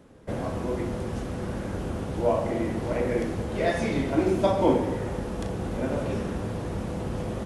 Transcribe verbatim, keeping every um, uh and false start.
वो आपकी कैसी जीत सबको